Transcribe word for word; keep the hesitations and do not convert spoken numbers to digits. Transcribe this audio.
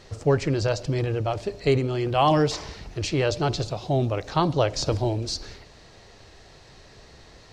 Fortune is estimated at about eighty million dollars, and she has not just a home, but a complex of homes